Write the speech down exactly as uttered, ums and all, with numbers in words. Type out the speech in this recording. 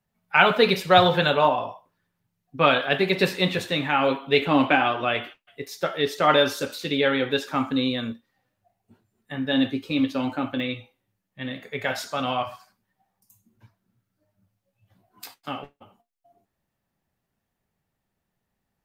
I don't think it's relevant at all, but I think it's just interesting how they come about. Like it, st- it started as a subsidiary of this company, and and then it became its own company, and it, it got spun off. Oh.